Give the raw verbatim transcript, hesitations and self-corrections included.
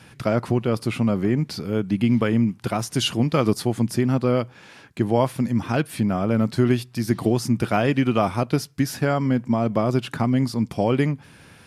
Dreierquote hast du schon erwähnt, die ging bei ihm drastisch runter, also zwei von zehn hat er geworfen im Halbfinale. Natürlich diese großen drei, die du da hattest bisher mit Mal Basic, Cummings und Paulding,